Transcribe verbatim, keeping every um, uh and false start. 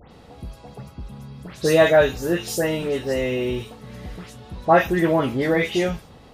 So yeah guys, this thing is a five three to one gear ratio.